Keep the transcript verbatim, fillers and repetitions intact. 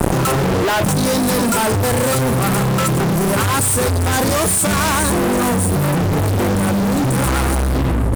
la tienen mal de rema, hace varios años.